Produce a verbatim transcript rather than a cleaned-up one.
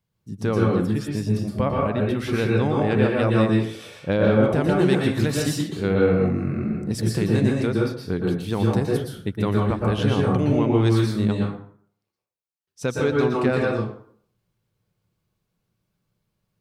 Auditeurs et auditrices, n'hésitons pas à aller piocher là-dedans et à aller regarder. Euh, on termine avec le classique. Euh, est-ce que tu as une anecdote euh, qui te vient en tête et que tu as envie de partager un bon ou un mauvais souvenir? Ça peut être dans le cadre